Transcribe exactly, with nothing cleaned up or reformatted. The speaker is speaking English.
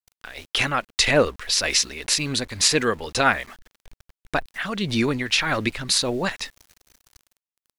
I cannot tell precisely. It seems a considerable time. But how did you and your child become so wet?